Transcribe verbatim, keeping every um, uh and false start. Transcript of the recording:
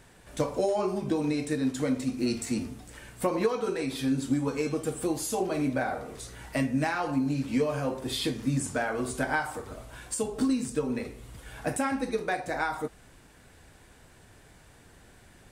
To all who donated in twenty eighteen. From your donations, we were able to fill so many barrels, and now we need your help to ship these barrels to Africa. So please donate. A time to give back to Africa.